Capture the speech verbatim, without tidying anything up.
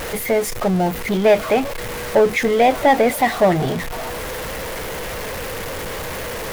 veces como filete o chuleta de Sajonia.